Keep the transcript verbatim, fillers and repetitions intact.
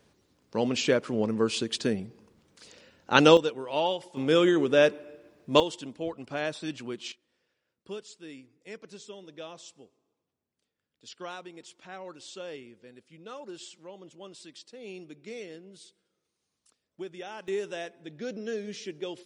Romans chapter one and verse sixteen. I know that we're all familiar with that most important passage, which puts the impetus on the gospel, describing its power to save. And if you notice, Romans one sixteen begins with the idea that the good news should go